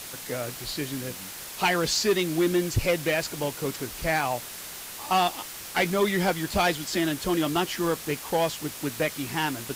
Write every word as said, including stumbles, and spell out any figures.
uh, decision to hire a sitting women's head basketball coach with Cal. Uh, I know you have your ties with San Antonio. I'm not sure if they cross with, with Becky Hammon, but